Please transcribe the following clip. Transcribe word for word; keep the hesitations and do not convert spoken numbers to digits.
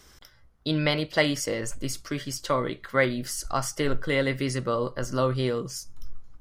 In many places these prehistoric graves are still clearly visible as low hills.